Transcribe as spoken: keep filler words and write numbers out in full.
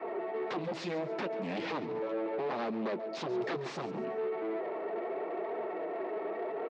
今朝不語恨，萬物縱更新。